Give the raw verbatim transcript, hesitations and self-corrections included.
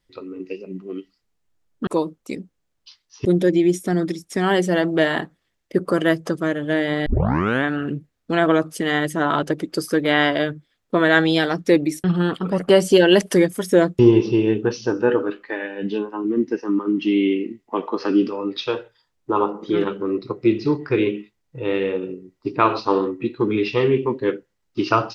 totalmente gli albumi. Cotti. Sì. Punto di vista nutrizionale sarebbe più corretto fare ehm, una colazione salata piuttosto che come la mia, latte e biscotti. Mhm, perché sì, ho letto che forse da... Sì, sì, questo è vero perché generalmente se mangi qualcosa di dolce la mattina Mm, con troppi zuccheri eh, ti causa un picco glicemico che ti sazia